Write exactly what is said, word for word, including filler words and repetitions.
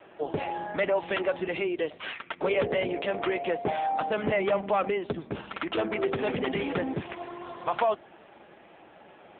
Middle finger to the haters. Way up there you can break us. As I'm there, young poor means to. You can be disturbing the neighbors. My fault.